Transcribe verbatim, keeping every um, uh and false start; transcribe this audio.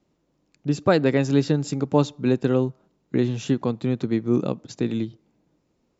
despite the cancellation Singapore's bilateral relationship continue to be built up steadily